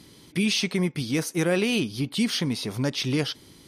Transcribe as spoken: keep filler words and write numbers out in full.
пищиками пьес и ролей, ютившимися в ночлежке.